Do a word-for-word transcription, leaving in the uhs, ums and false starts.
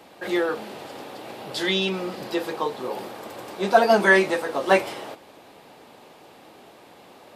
Your dream difficult role. Yung talagang very difficult. Like,